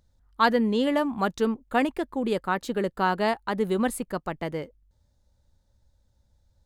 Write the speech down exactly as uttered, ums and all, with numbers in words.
அதன் நீளம் மற்றும் கணிக்கக்கூடிய காட்சிகளுக்காக அது விமர்சிக்கப்பட்டது.